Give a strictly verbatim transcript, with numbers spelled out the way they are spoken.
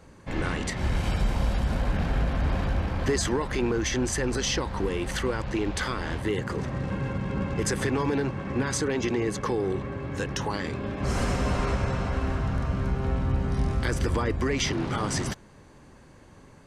Night. This rocking motion sends a shockwave throughout the entire vehicle. It's a phenomenon NASA engineers call the twang. As the vibration passes